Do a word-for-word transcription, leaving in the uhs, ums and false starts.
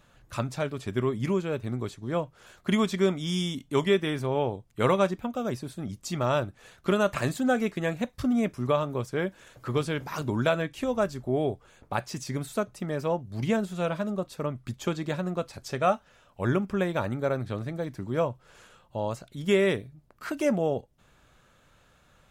감찰도 제대로 이루어져야 되는 것이고요. 그리고 지금 이 여기에 대해서 여러 가지 평가가 있을 수는 있지만 그러나 단순하게 그냥 해프닝에 불과한 것을 그것을 막 논란을 키워가지고 마치 지금 수사팀에서 무리한 수사를 하는 것처럼 비춰지게 하는 것 자체가 언론 플레이가 아닌가라는 저는 생각이 들고요. 어, 이게 크게 뭐